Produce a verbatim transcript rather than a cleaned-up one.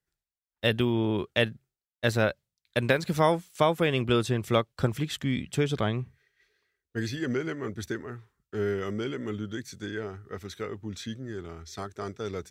Er du... Er, altså, er den danske fag, fagforening blevet til en flok konfliktsky tøsedrenge? Man kan sige, at medlemmerne bestemmer, øh, og medlemmerne lytter ikke til det, jeg i hvert fald skrev i Politikken, eller sagt andre, eller